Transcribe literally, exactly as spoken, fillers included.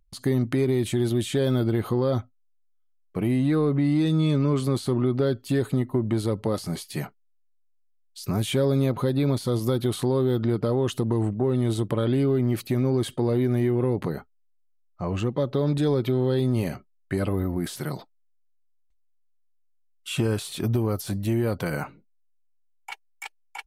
Российская империя чрезвычайно дряхла. При ее убиении нужно соблюдать технику безопасности. Сначала необходимо создать условия для того, чтобы в бойню за проливы не втянулась половина Европы, а уже потом делать в войне первый выстрел. Часть двадцать девятая.